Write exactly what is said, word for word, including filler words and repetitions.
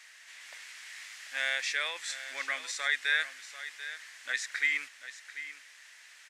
Uh, shelves, uh, one around the side there. Nice clean, nice clean.